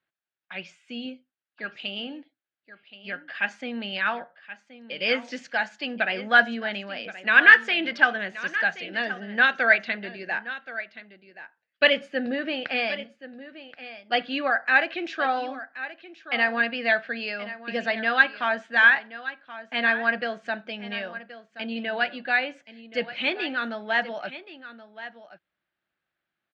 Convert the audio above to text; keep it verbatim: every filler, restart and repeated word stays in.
I see your pain. Your pain. You're cussing me out. You're cussing me it out. Is disgusting, but it I love you anyways. Now, I'm not saying to tell them it's no, disgusting. That is not the right time to do that. Not the right time to do that. But it's the moving in. But it's the moving in. Like you are out of control. Like you are out of control. And I want to be there for you I because I know I caused that. I know I caused and that. I want to build something and new. I want to build something and you know what, you guys? And you know depending what, you guys? on the level depending of on the level of